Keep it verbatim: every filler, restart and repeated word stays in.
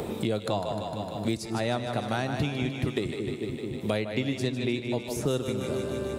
your God, which I am commanding you today, by diligently observing them.